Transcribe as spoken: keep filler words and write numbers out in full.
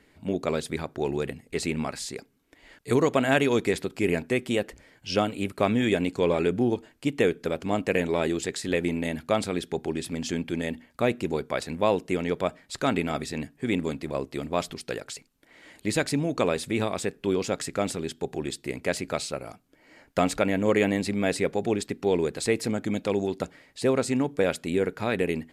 muukalaisvihapuolueiden esiinmarssia. Euroopan äärioikeistot-kirjan tekijät Jean-Yves Camus ja Nicolas Le Bourg kiteyttävät mantereen laajuiseksi levinneen kansallispopulismin syntyneen kaikkivoipaisen valtion, jopa skandinaavisen hyvinvointivaltion vastustajaksi. Lisäksi muukalaisviha asettui osaksi kansallispopulistien käsikassaraa. Tanskan ja Norjan ensimmäisiä populistipuolueita seitsemänkymmentäluvulta seurasi nopeasti Jörg Haiderin